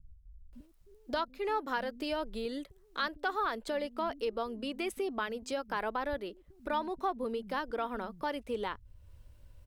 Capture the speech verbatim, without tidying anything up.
ଦକ୍ଷିଣ ଭାରତୀୟ ଗିଲ୍ଡ ଆନ୍ତଃଆଞ୍ଚଳିକ ଏବଂ ବିଦେଶୀ ବାଣିଜ୍ୟ କାରବାରରେ ପ୍ରମୁଖ ଭୂମିକା ଗ୍ରହଣ କରିଥିଲା ।